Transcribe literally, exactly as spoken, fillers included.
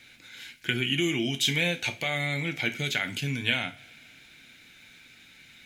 그래서 일요일 오후쯤에 답방을 발표하지 않겠느냐.